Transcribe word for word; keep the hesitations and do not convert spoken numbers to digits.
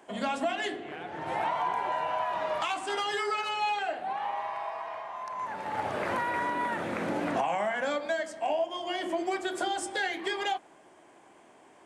You guys ready? I said, are you ready? All right, up next, all the way from Wichita State, give it up.